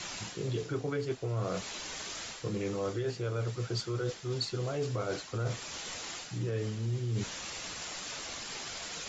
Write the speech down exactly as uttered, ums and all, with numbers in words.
Entendi. Porque eu conversei com uma, com uma menina uma vez e ela era professora do ensino mais básico, né? E aí